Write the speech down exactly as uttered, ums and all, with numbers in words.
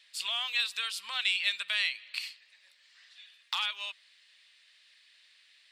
As long as there's money in the bank, I will